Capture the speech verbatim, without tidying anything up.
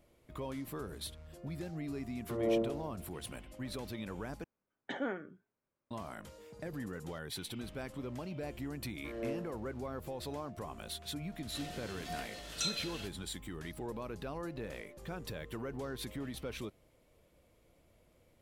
Call you first. We then relay the information to law enforcement, resulting in a rapid alarm. Every Redwire system is backed with a money-back guarantee and our Redwire false alarm promise, so you can sleep better at night. Switch your business security for about a dollar a day. Contact a Redwire security specialist.